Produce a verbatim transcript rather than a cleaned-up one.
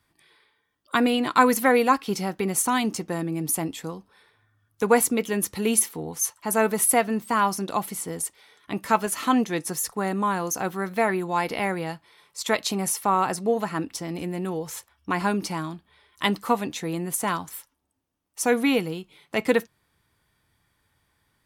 I mean, I was very lucky to have been assigned to Birmingham Central. The West Midlands Police Force has over seven thousand officers and covers hundreds of square miles over a very wide area, stretching as far as Wolverhampton in the north, my hometown, and Coventry in the south. So really, they could have